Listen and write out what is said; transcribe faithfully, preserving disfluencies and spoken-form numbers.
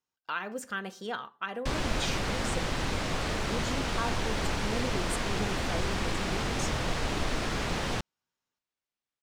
I was kind of here. I'd already chosen. Would you have alternatives even if they were different?